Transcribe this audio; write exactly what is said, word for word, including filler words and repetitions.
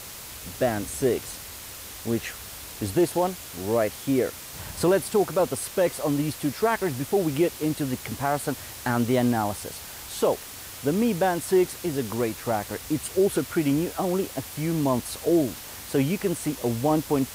band six, which is this one right here. So let's talk about the specs on these two trackers before we get into the comparison and the analysis. So the Mi Band six is a great tracker. It's also pretty new, only a few months old. So you can see a one point